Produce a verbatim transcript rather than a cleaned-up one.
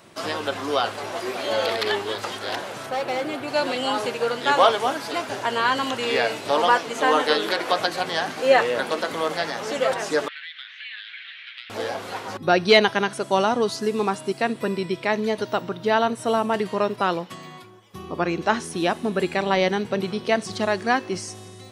Saya udah keluar. Saya kayaknya juga mengungsi di Gorontalo. Ya, boleh, boleh. Anak-anak mau diobat di sana. Keluarga juga dikontak sana ya? Iya. Kontak keluarganya? Sudah. Siap. Bagi anak-anak sekolah, Rusli memastikan pendidikannya tetap berjalan selama di Gorontalo. Pemerintah siap memberikan layanan pendidikan secara gratis